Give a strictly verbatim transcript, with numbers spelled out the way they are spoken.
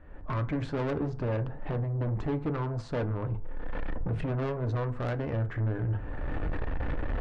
Aunt Drusilla is dead, having been taken almost suddenly. The funeral is on Friday afternoon.